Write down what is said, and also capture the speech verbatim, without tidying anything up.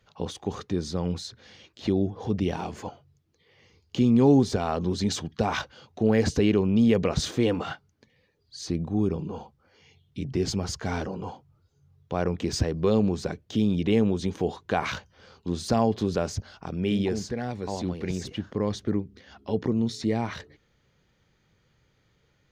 aos cortesãos que o rodeavam. Quem ousa nos insultar com esta ironia blasfema? Seguram-no e desmascaram-no, para que saibamos a quem iremos enforcar. Nos altos das ameias encontrava-se o príncipe Próspero ao pronunciar